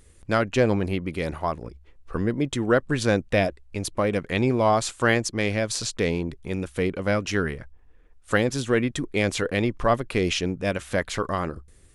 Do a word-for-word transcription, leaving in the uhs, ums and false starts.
"Now, gentlemen," he began haughtily, "permit me to represent that, in spite of any loss France may have sustained in the fate of Algeria, France is ready to answer any provocation that affects her honor.